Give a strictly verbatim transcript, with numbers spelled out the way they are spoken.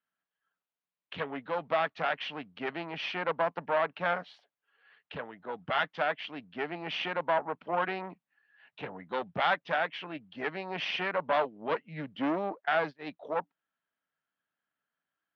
Can we go back to actually giving a shit about the broadcast? Can we go back to actually giving a shit about reporting? Can we go back to actually giving a shit about what you do as a corp?